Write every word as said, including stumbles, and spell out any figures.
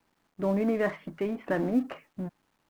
dont l'université islamique